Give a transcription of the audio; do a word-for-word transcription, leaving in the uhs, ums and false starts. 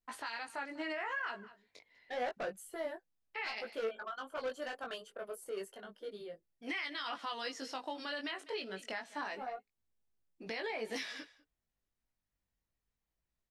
A Sarah, a Sarah entendeu errado. É, pode ser. É. Porque ela não falou diretamente pra vocês que não queria. Né, não, ela falou isso só com uma das minhas primas, que é a Sarah. É. Beleza.